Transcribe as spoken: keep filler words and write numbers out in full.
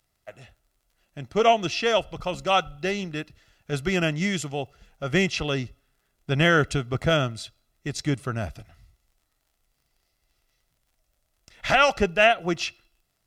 and put on the shelf because God deemed it as being unusable, eventually the narrative becomes, it's good for nothing. How could that which